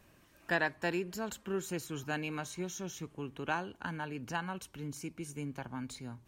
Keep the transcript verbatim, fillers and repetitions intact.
Caracteritza els processos d'animació sociocultural analitzant els principis d'intervenció.